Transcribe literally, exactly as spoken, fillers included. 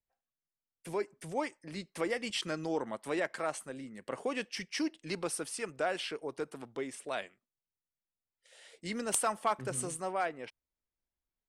твой, твой, ли, твоя личная норма, твоя красная линия проходит чуть-чуть, либо совсем дальше от этого бейслайн. И именно сам факт mm-hmm. осознавания,